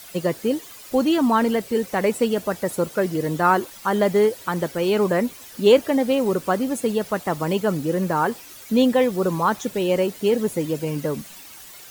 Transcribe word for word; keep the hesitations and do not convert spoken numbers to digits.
வணிகத்தில் புதிய மாநிலத்தில் தடை செய்யப்பட்ட சொற்கள் இருந்தால் அல்லது அந்த பெயருடன் ஏற்கனவே ஒரு பதிவு செய்யப்பட்ட வணிகம் இருந்தால் நீங்கள் ஒரு மாற்று பெயரை தேர்வு செய்ய வேண்டும்.